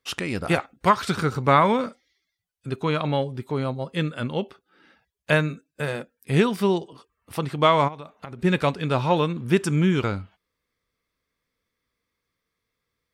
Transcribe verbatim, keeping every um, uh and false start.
Ske je daar? Ja, prachtige gebouwen. Die kon je allemaal, die kon je allemaal in en op. En uh, heel veel van die gebouwen hadden aan de binnenkant in de hallen witte muren.